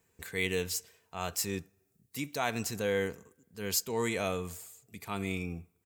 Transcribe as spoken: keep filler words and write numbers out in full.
creatives uh, to deep dive into their their story of becoming